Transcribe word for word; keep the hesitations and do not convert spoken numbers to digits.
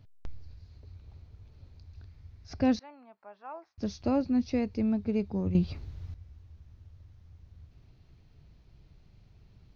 Скажи мне, пожалуйста, что означает имя Григорий?